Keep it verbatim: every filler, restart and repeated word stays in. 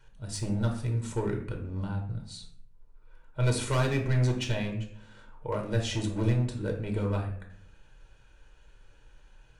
I see nothing for it but madness. Unless Friday brings a change, or unless she's willing to let me go back.